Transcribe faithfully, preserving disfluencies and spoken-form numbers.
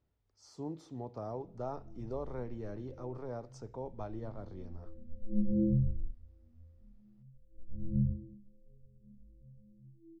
Zuntz mota hau da idorreriari aurre hartzeko baliagarriena.